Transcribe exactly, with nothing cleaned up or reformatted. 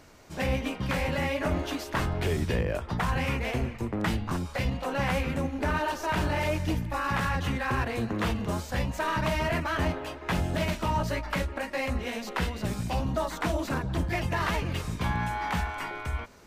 Vedi che lei non ci sta. Che idea. Quale idea? Attento, lei lunga la sa, lei ti farà girare in tondo senza avere mai le cose che pretendi. E scusa, in fondo scusa, tu che dai?